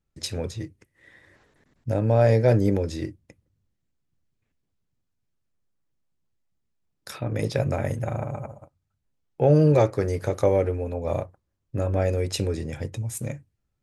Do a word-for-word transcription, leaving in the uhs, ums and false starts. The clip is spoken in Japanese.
いち文字。名前がに文字。亀じゃないな。音楽に関わるものが名前のいち文字に入ってますね。